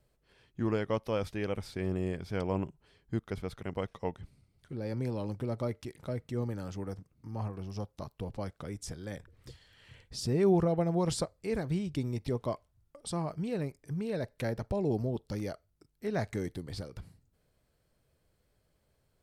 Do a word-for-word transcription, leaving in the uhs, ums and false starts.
Julia Kataja Steelersiin, niin siellä on ykkösveskarin paikka auki. Kyllä, ja Milloilla on kyllä kaikki, kaikki ominaisuudet mahdollisuus ottaa tuo paikka itselleen. Seuraavana vuorossa Eräviikingit, joka saa miele- mielekkäitä paluumuuttajia eläköitymiseltä.